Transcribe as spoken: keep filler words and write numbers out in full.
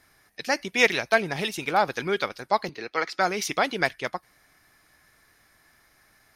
Et Läti piiril ja Tallinna-Helsingi laevadel müüdavatel pakendil poleks peale Eesti pandimärki ja pak-